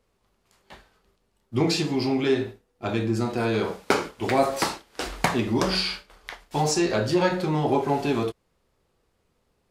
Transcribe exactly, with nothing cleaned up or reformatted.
Donc si vous jonglez avec des intérieurs droite et gauche, pensez à directement replanter votre